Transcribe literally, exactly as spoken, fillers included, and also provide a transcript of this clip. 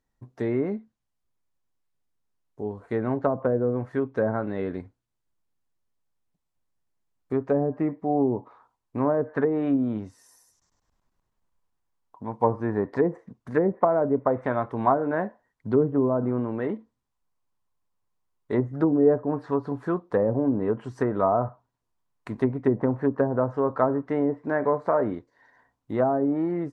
T, porque não tá pegando um fio terra nele. Fio terra é tipo, não é três, como eu posso dizer? Três, três paradinhas pra enfiar na tomada, né? Dois do lado e um no meio. Esse do meio é como se fosse um fio terra, um neutro, sei lá. Que tem que ter, tem um fio terra da sua casa e tem esse negócio aí. E aí,